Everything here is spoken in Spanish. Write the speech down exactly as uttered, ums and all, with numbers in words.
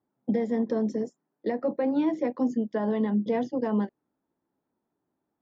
Desde entonces, la compañía se ha concentrado en ampliar su gama de